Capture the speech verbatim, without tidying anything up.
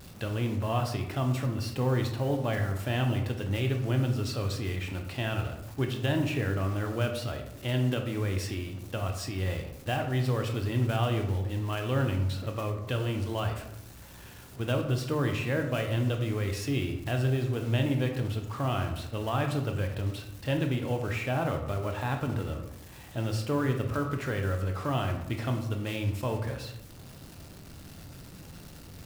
Darlene Bossy comes from the stories told by her family to the Native Women's Association of Canada, which then shared on their website, N W A C dot C A. That resource was invaluable in my learnings about Darlene's life. Without the story shared by N W A C, as it is with many victims of crimes, the lives of the victims tend to be overshadowed by what happened to them, and the story of the perpetrator of the crime becomes the main focus.